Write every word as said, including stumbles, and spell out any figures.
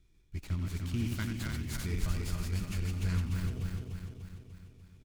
becomes a key factor in Spearfire's adventure down.